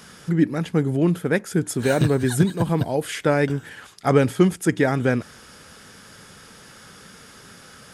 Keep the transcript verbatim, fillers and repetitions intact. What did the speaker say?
Gebiet manchmal gewohnt, verwechselt zu werden, weil wir sind noch am Aufsteigen, aber in fünfzig Jahren werden